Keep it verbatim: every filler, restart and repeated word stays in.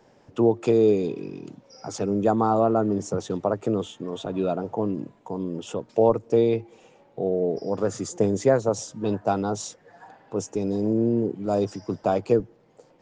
tuvo que hacer un llamado a la administración para que nos, nos ayudaran con, con soporte o, o resistencia. Esas ventanas pues tienen la dificultad de que